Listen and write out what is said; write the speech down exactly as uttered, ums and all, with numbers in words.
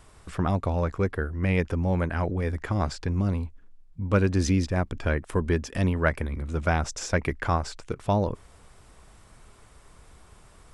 from alcoholic liquor may at the moment outweigh the cost in money, but a diseased appetite forbids any reckoning of the vast psychic cost that follows.